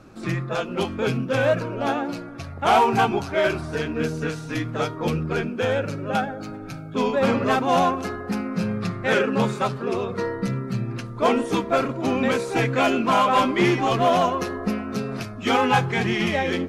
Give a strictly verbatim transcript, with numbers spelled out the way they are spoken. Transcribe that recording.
Necesita no venderla, a una mujer se necesita comprenderla. Tuve un amor, hermosa flor, con su perfume se calmaba mi dolor. Yo la quería